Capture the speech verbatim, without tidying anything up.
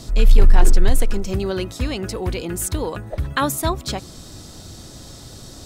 If your customers are continually queuing to order in store, our self-check